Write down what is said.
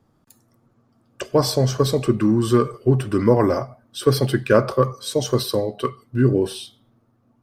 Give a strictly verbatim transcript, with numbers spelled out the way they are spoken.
trois cent soixante-douze route de Morlaàs, soixante-quatre, cent soixante, Buros